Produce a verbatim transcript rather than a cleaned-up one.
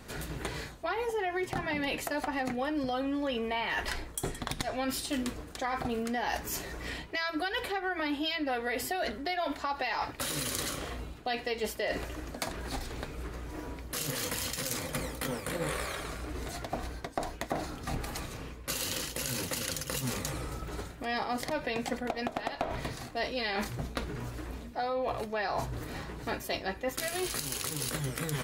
Why is it every time I make stuff I have one lonely gnat that wants to drive me nuts? Now I'm going to cover my hand over it so they don't pop out like they just did. Well, I was hoping to prevent that, but you know, oh well. Let's see, like this maybe?